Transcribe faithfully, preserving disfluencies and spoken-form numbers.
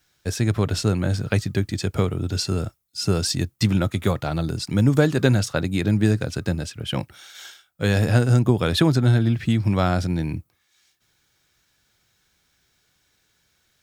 Jeg er sikker på, at der sidder en masse rigtig dygtige terapeuter ude, der sidder, sidder og siger, at de vil nok have gjort det anderledes. Men nu valgte jeg den her strategi, og den virker altså i den her situation. Og jeg havde, havde en god relation til den her lille pige. Hun var sådan en